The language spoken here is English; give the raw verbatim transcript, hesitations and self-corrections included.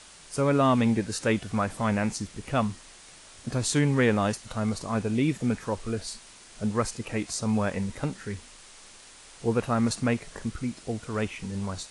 So alarming did the state of my finances become, that I soon realized that I must either leave the metropolis and rusticate somewhere in the country, or that I must make a complete alteration in my